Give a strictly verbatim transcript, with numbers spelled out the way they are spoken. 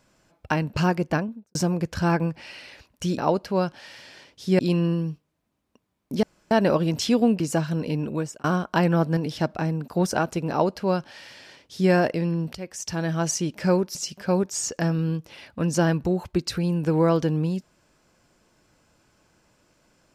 ein paar Gedanken zusammengetragen, die Autor hier Ihnen ja, eine Orientierung, die Sachen in den U S A einordnen. Ich habe einen großartigen Autor hier im Text, Ta-Nehisi Coates, Coates ähm, und sein Buch Between the World and Me.